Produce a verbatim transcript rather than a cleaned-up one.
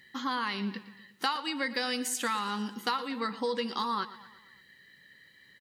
Behind. Thought we were going strong, thought we were holding on.